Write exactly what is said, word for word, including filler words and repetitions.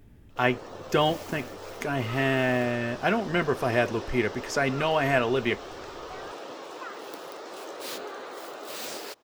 I don't think I had... I don't remember if I had Lupita, because I know I had Olivia